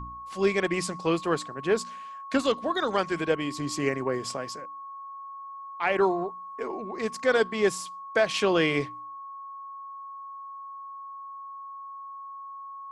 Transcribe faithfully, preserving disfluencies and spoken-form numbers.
hopefully going to be some closed-door scrimmages. Because, look, we're going to run through the W C C any way you slice it. I'd, it's going to be especially